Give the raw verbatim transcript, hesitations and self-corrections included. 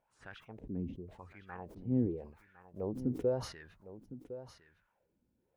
Such information for humanitarian, non-subversive, non-subversive.